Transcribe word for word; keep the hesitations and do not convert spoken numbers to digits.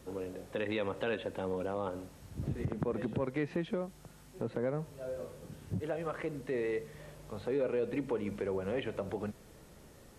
Bueno, tres días más tarde ya estábamos grabando. Sí, ¿por qué, ¿por qué sello lo sacaron? Es la misma gente de, consabido de Reo Trípoli, pero bueno, ellos tampoco